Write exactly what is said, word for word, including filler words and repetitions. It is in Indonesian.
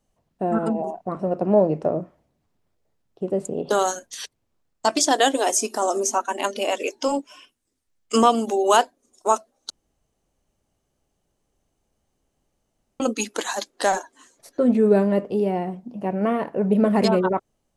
eh, Mm-mm. langsung ketemu gitu. Gitu sih. Betul. Tapi sadar nggak sih kalau misalkan L D R itu membuat waktu lebih berharga? Setuju banget, iya. Karena lebih Ya menghargai nggak? waktu.